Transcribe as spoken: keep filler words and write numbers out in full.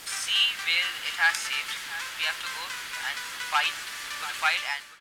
see where it has saved. We have to go and fight, good fight and